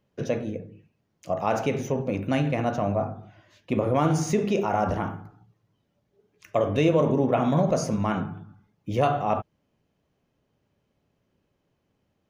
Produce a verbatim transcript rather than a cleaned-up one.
चर्चा की है। और आज के एपिसोड में इतना ही कहना चाहूँगा कि भगवान शिव की आराधना और देव और गुरु ब्राह्मणों का सम्मान, यह आप